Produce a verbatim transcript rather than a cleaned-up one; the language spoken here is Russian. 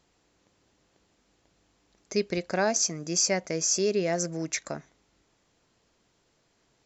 ты прекрасен десятая серия озвучка